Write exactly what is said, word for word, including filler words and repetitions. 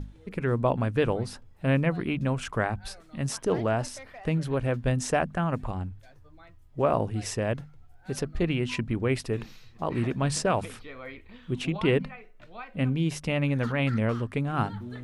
particular about my victuals, and I never eat no scraps, and still less things what have been sat down upon. Well, he said, it's a pity it should be wasted. I'll eat it myself, which he did, and me standing in the rain there looking on.